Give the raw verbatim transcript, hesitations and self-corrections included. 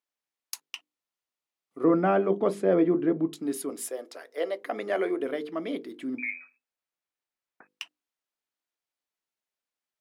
Ronalo Kosewe yudre but Nison Center. En kama inyalo yude rech mamit e chuny